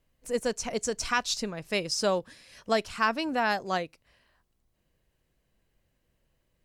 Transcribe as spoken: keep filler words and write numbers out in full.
It's it's, a, it's attached to my face. So like having that like